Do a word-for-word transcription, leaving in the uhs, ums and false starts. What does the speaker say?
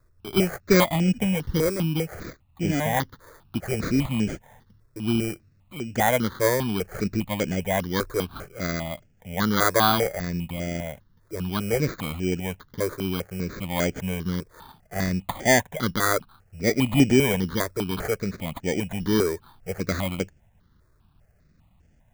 Is there anything appealing in this, you know, act? Because usually we got on the phone with some people that my dad worked with, uh, one rabbi and, uh, and one minister who had worked closely with in the civil rights movement, and talked about what would you do in exactly this circumstance? What would you do if at the height of the